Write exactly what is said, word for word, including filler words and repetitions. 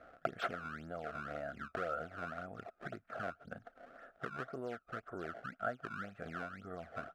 Here's something no man does, and I was pretty confident that with a little preparation I could make a young girl happy.